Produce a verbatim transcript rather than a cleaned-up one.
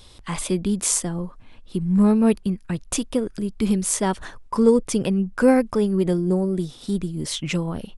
As he did so, he murmured inarticulately to himself, gloating and gurgling with a lonely, hideous joy.